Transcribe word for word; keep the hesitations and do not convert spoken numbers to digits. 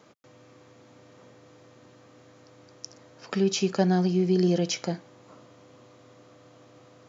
включи канал ювелирочка